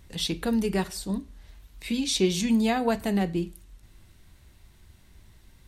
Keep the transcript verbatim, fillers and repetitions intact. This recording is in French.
chez Comme des garçons, puis chez Junya Watanabe.